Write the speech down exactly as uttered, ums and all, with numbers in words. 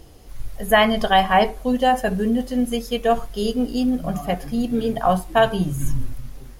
Seine drei Halbbrüder verbündeten sich jedoch gegen ihn und vertrieben ihn aus Paris.